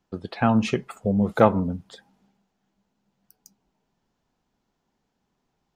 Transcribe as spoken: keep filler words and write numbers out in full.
of the township form of government.